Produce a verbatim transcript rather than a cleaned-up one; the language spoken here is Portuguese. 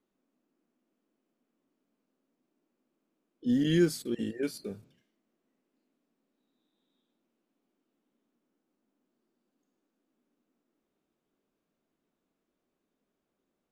Isso, isso.